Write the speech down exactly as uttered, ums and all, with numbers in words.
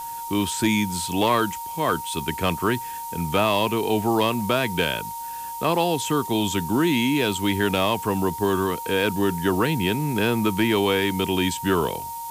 who seized large parts of the country and vowed to overrun Baghdad. Not all circles agree, as we hear now from reporter Edward Uranian and the V O A Middle East Bureau.